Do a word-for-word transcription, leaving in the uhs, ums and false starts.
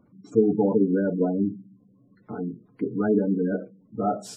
full body red wine and get right into it. That's